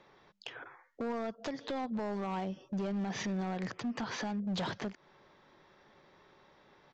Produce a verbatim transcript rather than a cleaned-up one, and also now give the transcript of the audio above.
Уолаттар туох буоллаҕай диэн массыыналарыттан тахсан, дьахтар